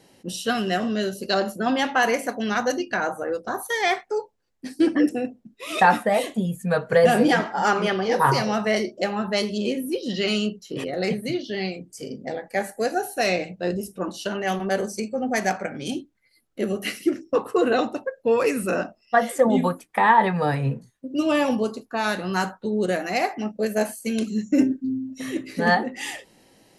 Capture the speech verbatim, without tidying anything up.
O Chanel, meu filho, ela disse, não me apareça com nada de casa. Eu, tá certo. Tá certíssima, A minha, presente a minha mãe, assim, é uma puntual. velha, é uma velhinha exigente. Ela é exigente. Ela quer as coisas certas. Eu disse, pronto, Chanel número cinco não vai dar para mim. Eu vou ter que procurar outra coisa. Pode ser um E boticário, mãe, não é um boticário, Natura, né? Uma coisa assim. né?